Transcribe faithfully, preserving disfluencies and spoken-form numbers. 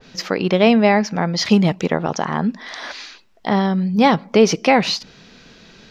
het voor iedereen werkt, maar misschien heb je er wat aan. Um, ja, deze kerst.